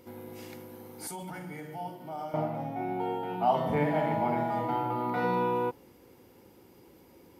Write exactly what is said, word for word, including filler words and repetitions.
So bring me a boat, man, I'll pay any money.